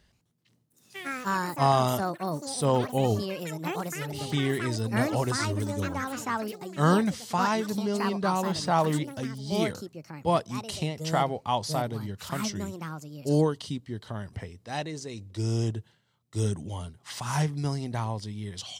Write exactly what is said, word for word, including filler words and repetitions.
Uh, uh, so, oh, so, oh, here is another, oh, this is really good. Here is another, oh, this is a really good one. Earn five million dollars salary a year, but you can't travel outside of your country or keep your current pay. That is a good, good one. five million dollars a year is